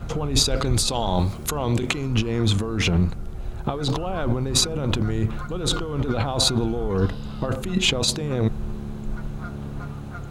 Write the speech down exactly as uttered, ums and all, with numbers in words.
twenty-second Psalm from the King James Version. I was glad when they said unto me, Let us go into the house of the Lord. Our feet shall stand